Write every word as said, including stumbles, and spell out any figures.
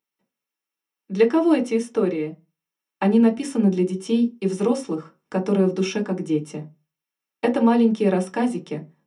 Для кого эти истории? Они написаны для детей и взрослых, которые в душе как дети. Это маленькие рассказики,